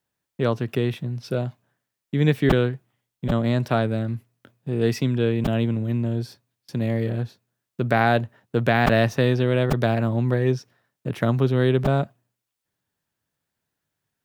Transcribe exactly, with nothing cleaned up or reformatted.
the altercation. So even if you're, you know, anti them, they seem to not even win those scenarios. The bad, the bad essays or whatever, bad hombres that Trump was worried about.